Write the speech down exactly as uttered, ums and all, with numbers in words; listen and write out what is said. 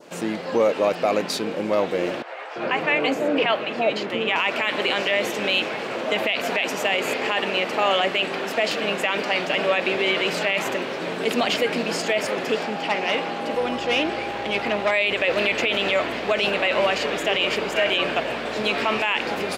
The work-life balance and, and well-being. I found it's helped me hugely. Yeah, I can't really underestimate the effects of exercise had on me at all. I think, especially in exam times, I know I'd be really, really stressed, and as much as it can be stressful taking time out to go and train, and you're kind of worried about when you're training, you're worrying about, oh, I should be studying, I should be studying, but when you come back, you feel